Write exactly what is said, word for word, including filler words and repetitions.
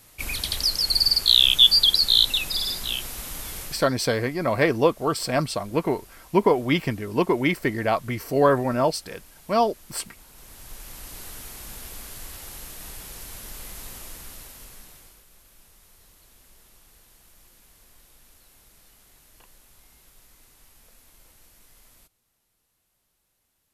Starting to say, you know, hey, look, we're Samsung. Look what look what we can do. Look what we figured out before everyone else did. Well,